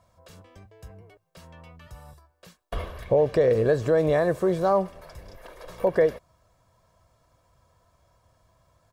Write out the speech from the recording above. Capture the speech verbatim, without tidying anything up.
Okay, let's drain the antifreeze now. Okay.